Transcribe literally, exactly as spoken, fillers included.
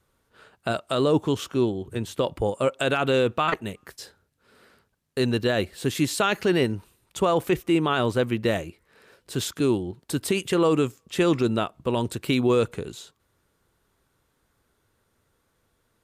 uh, a local school in Stockport had had her bike nicked in the day. So she's cycling in twelve, fifteen miles every day to school to teach a load of children that belong to key workers